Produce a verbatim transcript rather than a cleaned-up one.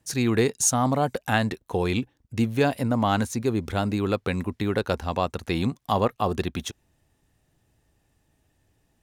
ശ്രീയുടെ Samrat and coil ദിവ്യ എന്ന മാനസിക വിഭ്രാന്തിയുള്ള പെൺകുട്ടിയുടെ കഥാപാത്രത്തെയും അവർ അവതരിപ്പിച്ചു.